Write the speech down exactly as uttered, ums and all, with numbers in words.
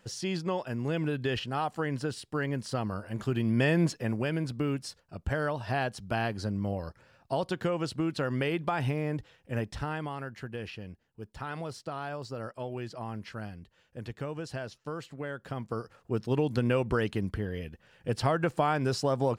seasonal and limited edition offerings this spring and summer, including men's and women's boots, apparel, hats, bags, and more. Altacovis boots are made by hand in a time-honored tradition with timeless styles that are always on trend. And Tecovas has first wear comfort with little to no break-in period. It's hard to find this level of